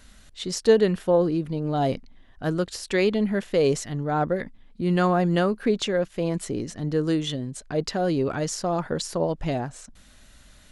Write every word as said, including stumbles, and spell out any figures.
She stood in full evening light. I looked straight in her face, and Robert, you know I'm no creature of fancies and delusions. I tell you, I saw her soul pass.